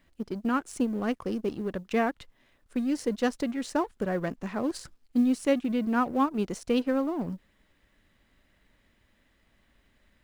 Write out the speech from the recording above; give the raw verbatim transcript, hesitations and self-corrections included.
It did not seem likely that you would object, for you suggested yourself that I rent the house, and you said you did not want me to stay here alone."